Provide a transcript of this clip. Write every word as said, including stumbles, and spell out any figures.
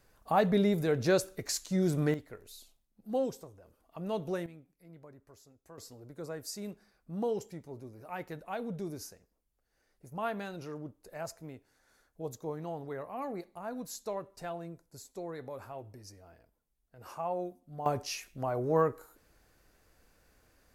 I believe they're just excuse makers. Most of them. I'm not blaming anybody person, personally, because I've seen most people do this. I could, I would do the same. If my manager would ask me what's going on, where are we, I would start telling the story about how busy I am and how much my work